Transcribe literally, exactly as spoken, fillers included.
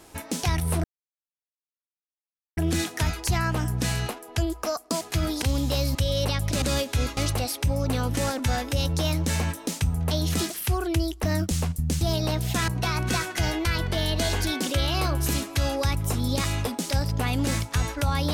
Furnica cheamă încă o cui. Unde-s berea, cred doi putește spune o vorbă veche. Ei fi furnică, ele fac, dar dacă n-ai perechi greu, situația e tot mai mult a ploaie.